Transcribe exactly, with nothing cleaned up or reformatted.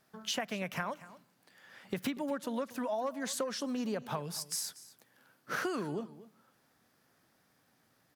checking account, if people were to look through all of your social media posts, who